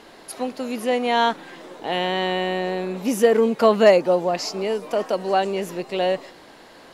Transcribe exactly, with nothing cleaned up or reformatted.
Z punktu widzenia e, wizerunkowego właśnie, to, to była niezwykle